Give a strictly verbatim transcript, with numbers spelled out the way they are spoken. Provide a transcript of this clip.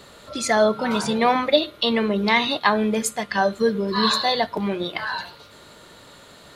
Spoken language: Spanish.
Bautizado con ese nombre en homenaje a un destacado futbolista de la comunidad.